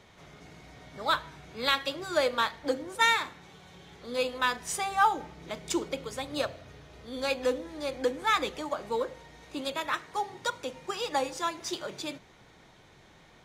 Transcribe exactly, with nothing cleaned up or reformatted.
Đúng không ạ? Là cái người mà đứng ra, người mà xê e ô là chủ tịch của doanh nghiệp, người đứng người đứng ra để kêu gọi vốn, thì người ta đã cung cấp cái quỹ đấy cho anh chị ở trên